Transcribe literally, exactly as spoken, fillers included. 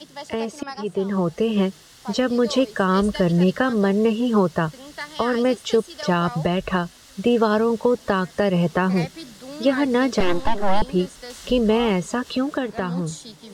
ऐसे भी दिन होते हैं जब मुझे काम करने का मन नहीं होता और मैं चुपचाप बैठा दीवारों को ताकता रहता हूँ, यह न जानते हुए भी कि मैं ऐसा क्यों करता हूँ।